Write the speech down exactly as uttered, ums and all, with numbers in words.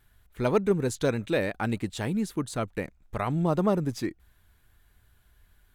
Flower drum ரெஸ்டாரன்ட்ல அன்னிக்கு Chinese food சாப்பிட்டேன், பிரம்மாதமா இருந்துச்சு.